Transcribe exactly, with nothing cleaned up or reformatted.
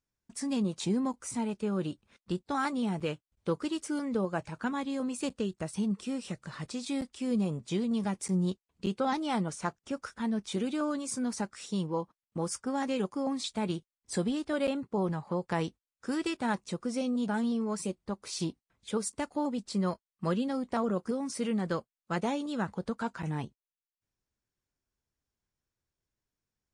常に注目されており、リトアニアで独立運動が高まりを見せていたせんきゅうひゃくはちじゅうきゅうねんじゅうにがつに、リトアニアの作曲家のチュルリョーニスの作品をモスクワで録音したり、ソビエト連邦の崩壊、クーデター直前に団員を説得し、ショスタコービチの森の歌を録音するなど、話題には事欠かない。